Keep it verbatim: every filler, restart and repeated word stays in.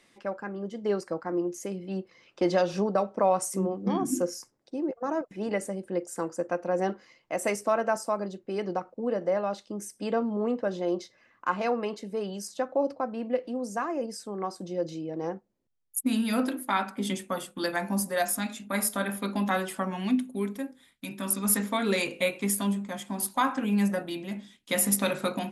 que é o caminho de Deus, que é o caminho de servir, que é de ajuda ao próximo. Nossa, que maravilha essa reflexão que você está trazendo. Essa história da sogra de Pedro, da cura dela, eu acho que inspira muito a gente a realmente ver isso de acordo com a Bíblia e usar isso no nosso dia a dia, né? Sim, e outro fato que a gente pode, tipo, levar em consideração é que tipo, a história foi contada de forma muito curta. Então, se você for ler, é questão de que eu acho que umas quatro linhas da Bíblia, que essa história foi contada.